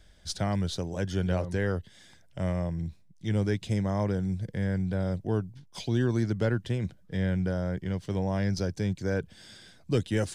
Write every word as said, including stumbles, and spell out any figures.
Thomas, a legend yeah. out there. Um, you know, they came out and, and uh, were clearly the better team. And, uh, you know, for the Lions, I think that, look, you have